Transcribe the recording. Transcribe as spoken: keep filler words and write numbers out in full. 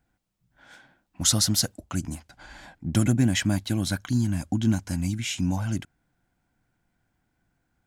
Musel jsem se uklidnit. Do doby, než mé tělo zaklíněné u dna té nejvyšší mohyly